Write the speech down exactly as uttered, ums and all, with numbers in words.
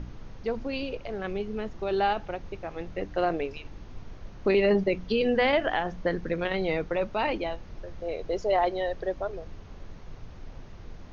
Yo fui en la misma escuela prácticamente toda mi vida. Fui desde kinder hasta el primer año de prepa y ya desde de ese año de prepa me